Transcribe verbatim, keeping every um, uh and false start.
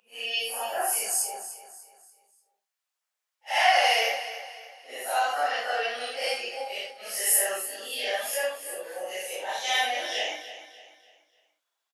E São Francisco. É, exatamente, também não entendi porque. Não sei se era o dia, não sei o que foi, mas tinha menos gente.